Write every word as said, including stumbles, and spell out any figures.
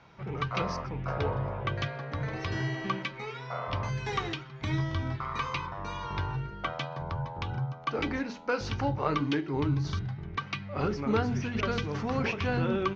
Und das kommt vor. Dann geht es besser voran mit uns, als man sich das vorstellt.